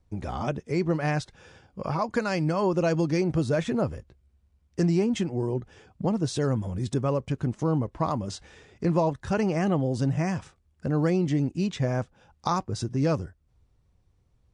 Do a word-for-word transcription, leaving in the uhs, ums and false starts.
God, Abram asked, "How can I know that I will gain possession of it?" In the ancient world, one of the ceremonies developed to confirm a promise involved cutting animals in half and arranging each half opposite the other.